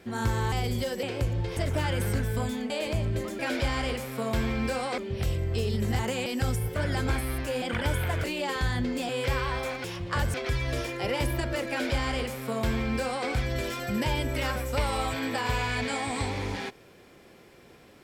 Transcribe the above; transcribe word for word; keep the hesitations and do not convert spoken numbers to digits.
Ma meglio di cercare sul fondo, cambiare il fondo. Il mare nostro, la maschera resta trianiera, resta per cambiare il fondo mentre affondano.